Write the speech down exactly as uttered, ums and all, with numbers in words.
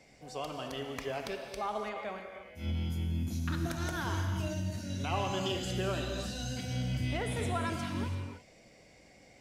I was on in my naval jacket. Lava lamp going. Ah! Now I'm in the experience. This is what I'm talking about.